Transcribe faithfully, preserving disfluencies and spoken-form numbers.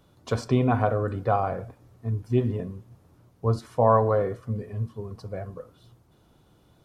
Justina had already died, and Vivian was far away from the influence of Ambrose.